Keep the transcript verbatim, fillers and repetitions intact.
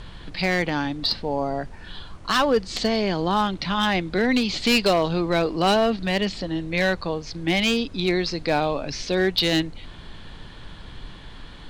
paradigms for, I would say, a long time. Bernie Siegel, who wrote Love, Medicine, and Miracles many years ago, a surgeon